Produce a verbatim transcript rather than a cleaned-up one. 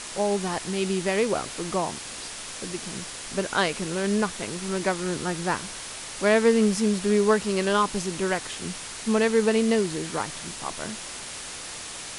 All that may be very well for goblins, said the king, but I can learn nothing from a government like that, where everything seems to be working in an opposite direction from what everybody knows is right and proper.